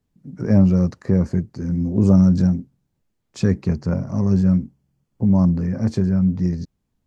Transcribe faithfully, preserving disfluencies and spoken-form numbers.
En rahat kıyafetlerimi uzanacağım, çek yatağı, alacağım kumandayı, açacağım diyeceğim.